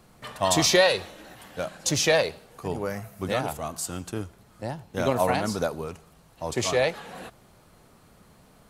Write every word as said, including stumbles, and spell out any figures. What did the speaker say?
Touche. Yeah. Touche. Cool. Anyway. We're going yeah. to France soon, too. Yeah. yeah You're going to I'll France? remember that word. Touche.